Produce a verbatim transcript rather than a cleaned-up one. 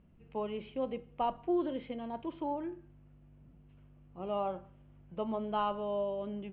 per això de pa pudre se n'ha anat sul, allora domandavo